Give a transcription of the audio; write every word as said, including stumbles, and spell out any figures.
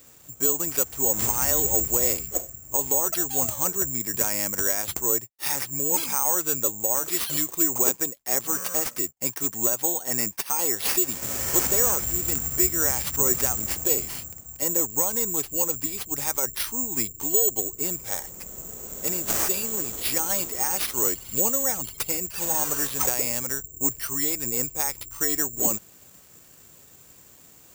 Buildings up to a mile away. A larger one hundred meter diameter asteroid has more power than the largest nuclear weapon ever tested and could level an entire city. But there are even bigger asteroids out in space, and a run-in with one of these would have a truly global impact. An insanely giant asteroid, one around ten kilometers in diameter, would create an impact crater one